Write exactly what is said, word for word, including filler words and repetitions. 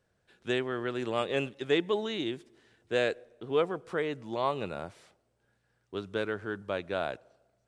They were really long. And they believed that whoever prayed long enough was better heard by God.